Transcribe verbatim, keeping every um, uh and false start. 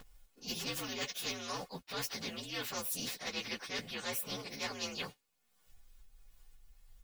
Il évolue actuellement au poste de milieu offensif avec le club du Racing Lermeño.